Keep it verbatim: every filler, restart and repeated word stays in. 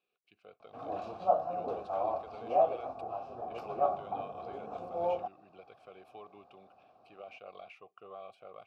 kifejezetten jó kockázatkezelés mellett, és alapvetően az éretlen fennéségű ügyletek felé fordultunk, kivásárlások, vállalatfelvásárlások